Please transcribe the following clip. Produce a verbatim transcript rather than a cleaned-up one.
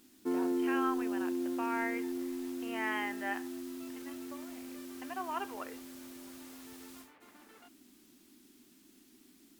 downtown. We went out to the bars, and uh, I met boys. I met a lot of boys.